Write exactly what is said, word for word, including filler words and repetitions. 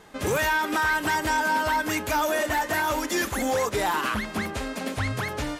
Wea mana nalalamika we dada uji kuoga.